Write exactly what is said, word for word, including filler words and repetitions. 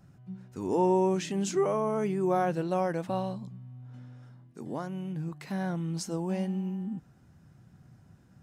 The oceans roar, you are the Lord of all, the one who calms the wind.